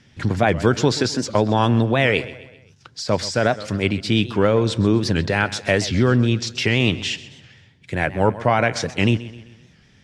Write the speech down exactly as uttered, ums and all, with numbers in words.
You can provide virtual assistants along the way. Self-setup from A D T grows, moves, and adapts as your needs change. You can add more products at any